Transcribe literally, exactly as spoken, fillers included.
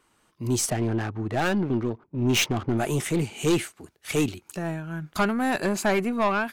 نیستن یا نبودن اون رو میشناختن و این خیلی حیف بود. خیلی دقیقاً. خانم سعیدی واقعا